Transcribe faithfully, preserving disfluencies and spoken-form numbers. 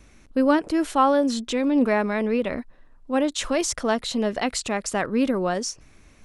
We went through Follen's German grammar and reader. What a choice collection of extracts that reader was!